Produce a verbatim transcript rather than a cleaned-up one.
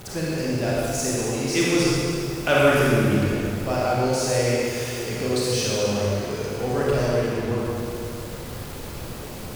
It's been in-depth, to say the least. It was everything we needed. But I will say, it goes to show, like, over a calendar, we work